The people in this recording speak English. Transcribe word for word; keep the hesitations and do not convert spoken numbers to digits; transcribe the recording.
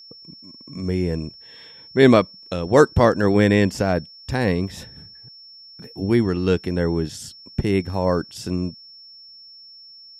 me and me and my uh, work partner went inside Tang's. We were looking. There was pig hearts and